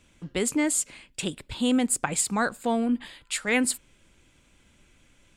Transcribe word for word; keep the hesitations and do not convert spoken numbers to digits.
business, take payments by smartphone, transfer